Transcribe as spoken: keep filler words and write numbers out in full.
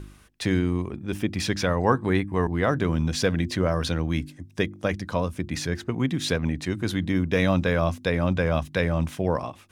to the fifty-six hour work week where we are doing the seventy-two hours in a week. They like to call it fifty-six, but we do seventy-two because we do day on, day off, day on, day off, day on, four off.